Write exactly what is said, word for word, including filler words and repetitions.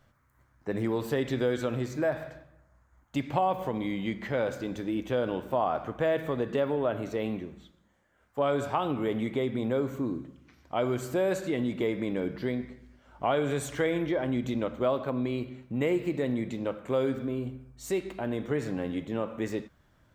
Then he will say to those on his left, 'Depart from you, you cursed, into the eternal fire, prepared for the devil and his angels. For I was hungry, and you gave me no food. I was thirsty, and you gave me no drink. I was a stranger, and you did not welcome me, naked, and you did not clothe me, sick and in prison, and you did not visit.'